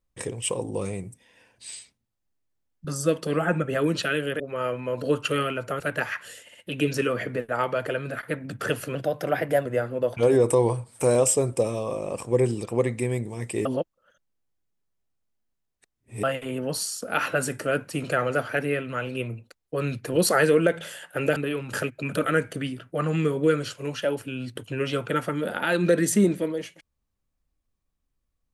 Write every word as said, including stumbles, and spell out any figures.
خير ان شاء الله يعني. بالظبط، والواحد ما بيهونش عليه غير ما مضغوط شويه ولا بتاع فتح الجيمز اللي هو بيحب يلعبها، كلام من ده، حاجات بتخف من توتر الواحد جامد يعني وضغطه. ايوه طبعا. انت اصلا انت اخبار ال- اخبار الجيمنج معاك ايه؟ الله. والله بص، احلى ذكريات يمكن عملتها في حياتي هي مع الجيمنج. كنت بص عايز اقول لك، عندها عندي يوم دخلت الكمبيوتر انا الكبير، وانا امي وابويا مش ملوش قوي في التكنولوجيا وكده، فمدرسين فمش